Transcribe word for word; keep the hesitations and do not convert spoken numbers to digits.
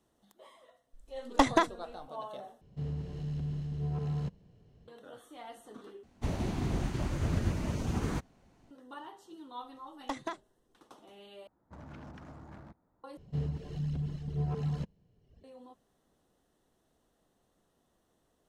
Quanto com a tampa daquela? Eu trouxe essa de baratinho, nove reais e noventa centavos. É... uma